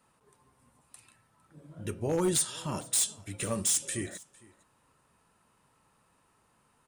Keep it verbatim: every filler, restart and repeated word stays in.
The boy's heart began to speak.